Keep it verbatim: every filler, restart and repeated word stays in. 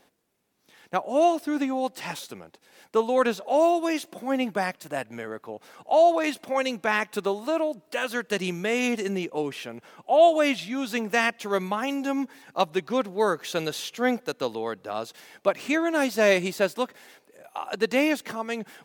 Now, all through the Old Testament, the Lord is always pointing back to that miracle, always pointing back to the little desert that he made in the ocean, always using that to remind him of the good works and the strength that the Lord does. But here in Isaiah, he says, look, uh, the day is coming